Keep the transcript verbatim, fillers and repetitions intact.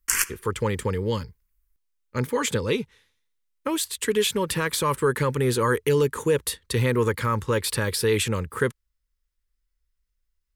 for twenty twenty-one. Unfortunately, most traditional tax software companies are ill-equipped to handle the complex taxation on crypto